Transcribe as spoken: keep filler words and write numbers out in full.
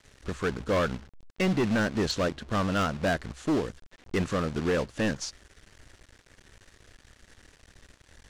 preferred the garden, and did not dislike to promenade back and forth in front of the railed fence.